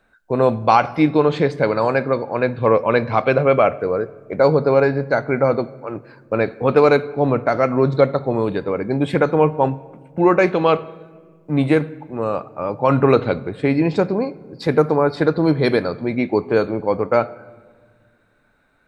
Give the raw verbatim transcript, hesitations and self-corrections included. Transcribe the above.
কোনো বাড়তির কোনো শেষ থাকবে না, অনেক রকম অনেক ধর অনেক ধাপে ধাপে বাড়তে পারে। এটাও হতে পারে যে চাকরিটা হয়তো অন- মানে হতে পারে কমে, টাকার রোজগারটা কমেও যেতে পারে, কিন্তু সেটা তোমার কম, পুরোটাই তোমার নিজের কন্ট্রোলে থাকবে সেই জিনিসটা। তুমি সেটা তোমার সেটা তুমি ভেবে নাও তুমি কি করতে চাও, তুমি কতটা